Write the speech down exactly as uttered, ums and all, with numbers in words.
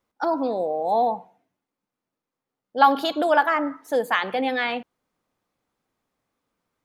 โอ้โฮ ลองคิดดูแล้วกัน สื่อสารกันยังไง?